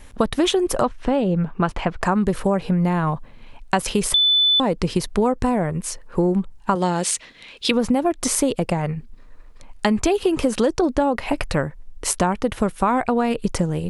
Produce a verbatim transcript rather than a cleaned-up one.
What visions of fame must have come before him now, as he said goodbye to his poor parents, whom, alas, he was never to see again, and taking his little dog Hector, started for far-away Italy.